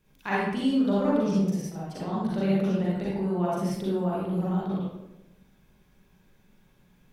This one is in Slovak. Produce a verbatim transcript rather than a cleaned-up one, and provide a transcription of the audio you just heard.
aj tým dobrodružným cestovateľom, ktorí akože backpackujú a cestujú a idú hromadou